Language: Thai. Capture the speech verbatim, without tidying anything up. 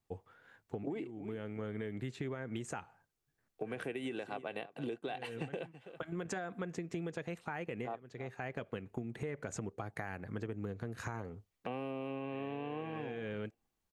ผมอยู่เมืองเมืองนึงที่ชื่อว่ามิซะผมไม่เคยได้ยินเลยครับอันเนี้ยลึกแหละมันมันจะมันจริงๆมันจะคล้ายๆกันเนี่ยมันจะคล้ายๆกับเหมือนกรุงเทพกับสมุทรปราการอ่ะมันจะเป็นเมืองข้างๆอ๋อ